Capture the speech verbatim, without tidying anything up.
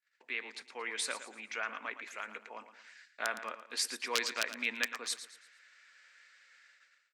be able to pour yourself a wee dram, it might be frowned upon. Um, but it's the joys about me and Nicholas